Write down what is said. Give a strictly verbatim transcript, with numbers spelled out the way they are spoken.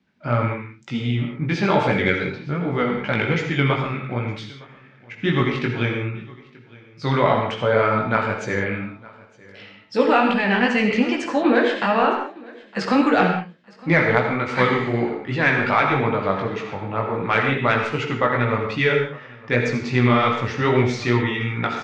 ähm, die ein bisschen aufwendiger sind, ne? Wo wir kleine Hörspiele machen und Spielberichte bringen, Soloabenteuer nacherzählen. Soloabenteuer nacherzählen klingt jetzt komisch, aber es kommt gut an. Ja, wir hatten eine Folge, wo ich einen Radiomoderator gesprochen habe und Maggie war ein frisch gebackener Vampir, der zum Thema Verschwörungstheorien nach